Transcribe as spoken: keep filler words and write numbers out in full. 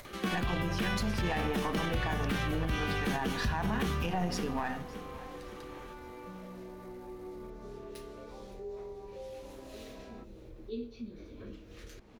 La condición social y económica de los miembros de la aljama era desigual. 일 층이세요.